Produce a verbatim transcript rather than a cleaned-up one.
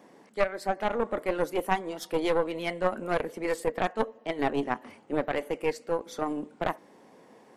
Quiero resaltarlo porque en los diez años que llevo viniendo no he recibido este trato en la vida y me parece que esto son prácticas